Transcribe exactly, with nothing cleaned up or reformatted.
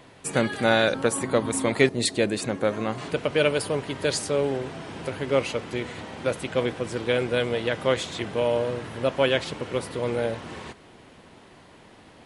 Następne plastikowe słomki niż kiedyś na pewno. Te papierowe słomki też są trochę gorsze od tych plastikowych pod względem jakości, bo w napojach się po prostu one